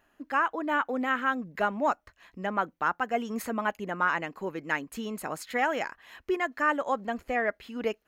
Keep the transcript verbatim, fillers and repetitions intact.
kauna-unahang gamot na magpapagaling sa mga tinamaan ng COVID nineteen sa Australia, pinagkaloob ng Therapeutic